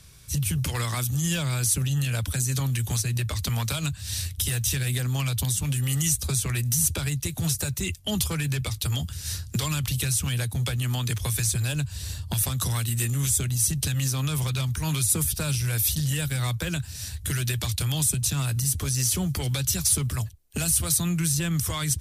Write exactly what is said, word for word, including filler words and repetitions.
inquiétude pour leur avenir, souligne la présidente du conseil départemental, qui attire également l'attention du ministre sur les disparités constatées entre les départements dans l'implication et l'accompagnement des professionnels. Enfin, Coralie Desnoux sollicite la mise en œuvre d'un plan de sauvetage de la filière et rappelle que le département se tient à disposition pour bâtir ce plan. La soixante-douzième foire